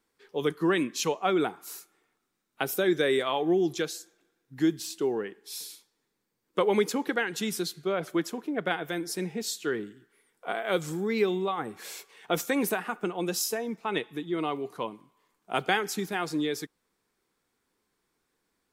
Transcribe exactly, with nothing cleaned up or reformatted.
or The Grinch, or Olaf, as though they are all just good stories. But when we talk about Jesus' birth, we're talking about events in history, uh, of real life, of things that happen on the same planet that you and I walk on, about two thousand years ago.